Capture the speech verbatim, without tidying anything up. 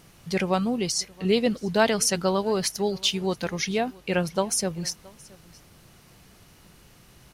Люди рванулись, Левин ударился головой о ствол чьего-то ружья, и раздался выстрел.